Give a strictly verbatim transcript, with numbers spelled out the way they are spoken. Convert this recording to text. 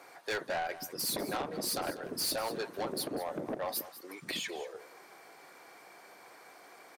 Their bags, the tsunami sirens sounded once more across the bleak shore.